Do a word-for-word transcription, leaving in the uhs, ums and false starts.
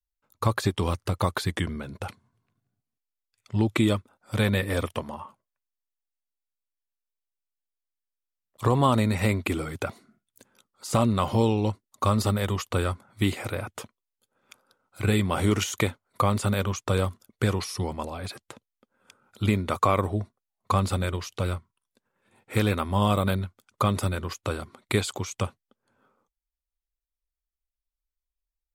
kaksituhattakaksikymmentä. Lukija Rene Ertomaa. Romaanin henkilöitä. Sanna Hollo, kansanedustaja, Vihreät. Reima Hyrske, kansanedustaja, Perussuomalaiset. Linda Karhu, kansanedustaja. Helena Maaranen, kansanedustaja, Keskusta.